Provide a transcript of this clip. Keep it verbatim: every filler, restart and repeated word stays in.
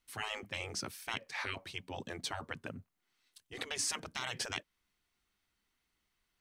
frame things affect how people interpret them. You can be sympathetic to the